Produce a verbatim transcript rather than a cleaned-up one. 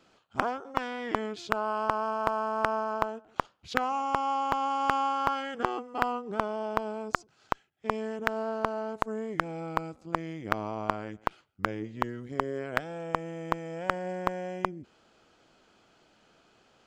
and may you shine, shine among us in every earthly eye. May you hear